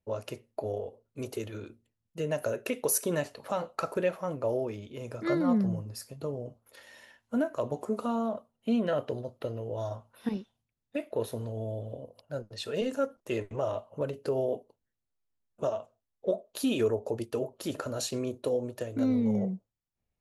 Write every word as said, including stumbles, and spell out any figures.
は結構見てる。で、なんか結構好きな人、ファン、隠れファンが多い映画うかなと思うん。んですけど、まあなんか僕がいいなと思ったのは、はい。結構その、なんでしょう、映画ってまあ割と、まあ、大きい喜びと大きい悲しみとみたいなのの、うん。